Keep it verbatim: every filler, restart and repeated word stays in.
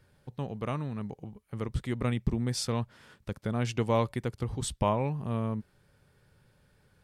Potnou obranu nebo evropský obranný průmysl, tak ten až do války tak trochu spal.